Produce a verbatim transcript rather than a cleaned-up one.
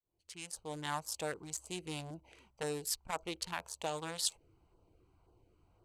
entities will now start receiving those property tax dollars